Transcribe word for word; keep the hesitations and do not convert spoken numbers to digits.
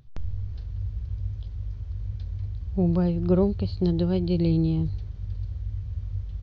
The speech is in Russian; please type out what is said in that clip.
убавь громкость на два деления